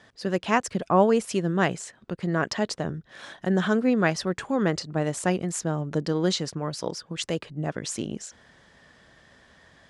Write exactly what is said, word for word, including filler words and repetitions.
So the cats could always see the mice, but could not touch them, and the hungry mice were tormented by the sight and smell of the delicious morsels which they could never seize.